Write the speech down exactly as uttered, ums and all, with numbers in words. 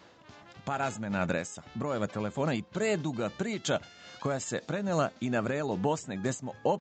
Pa razmena adresa, brojeva telefona i preduga priča koja se prenela i na vrelo Bosne, gde smo